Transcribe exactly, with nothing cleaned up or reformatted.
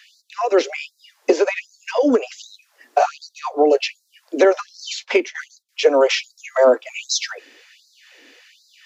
bothers me is that they don't know anything uh, about religion. They're the least patriotic generation in American history.